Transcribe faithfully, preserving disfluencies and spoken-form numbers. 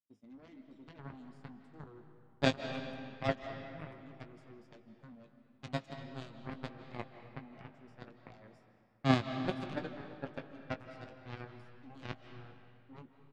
anyway, because you're going to run into some tool that uh, I don't know if you have a service I can permit, and that's going to live right there without any actual set of files. Um, that's another